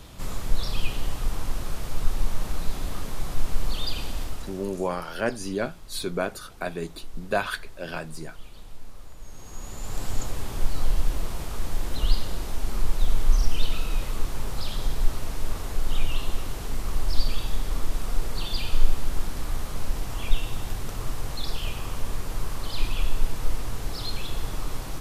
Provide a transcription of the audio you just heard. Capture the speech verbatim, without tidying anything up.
Nous pouvons voir Radia se battre avec Dark Radia.